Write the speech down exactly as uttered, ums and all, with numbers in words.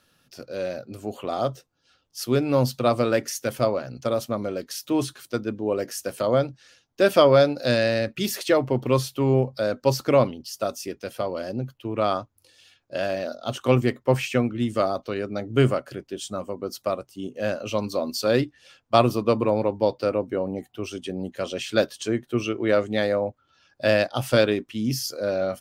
e, dwóch lat, słynną sprawę Lex T V N. Teraz mamy Lex Tusk, wtedy było Lex T V N. T V N, e, PiS chciał po prostu e, poskromić stację T V N, która e, aczkolwiek powściągliwa, to jednak bywa krytyczna wobec partii e, rządzącej. Bardzo dobrą robotę robią niektórzy dziennikarze śledczy, którzy ujawniają e, afery PiS. E,